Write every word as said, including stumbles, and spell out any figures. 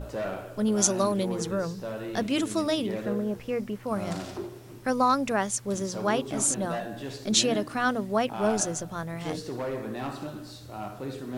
When he was alone in his room, a beautiful lady suddenly appeared before him. Her long dress was as white as snow, and she had a crown of white roses upon her head. Just a way of announcements, uh, please remember